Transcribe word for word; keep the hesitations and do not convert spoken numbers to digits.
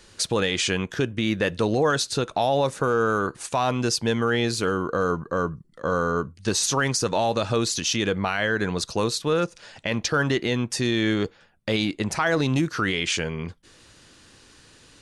explanation could be that Dolores took all of her fondest memories or, or, or, or the strengths of all the hosts that she had admired and was close with and turned it into a entirely new creation